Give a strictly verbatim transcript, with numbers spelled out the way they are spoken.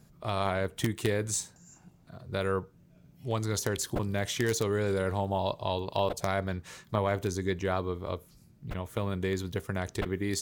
Uh, I have two kids uh, that are, one's going to start school next year, so really they're at home all, all, all the time. And my wife does a good job of, of, you know, filling in days with different activities.